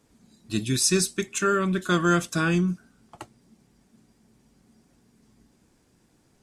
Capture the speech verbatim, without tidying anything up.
Did you see his picture on the cover of Time?